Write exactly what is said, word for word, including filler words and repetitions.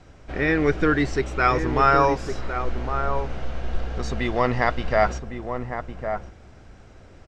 And with thirty-six thousand miles, thirty-six thousand miles, this will be one happy cast. This will be one happy cast.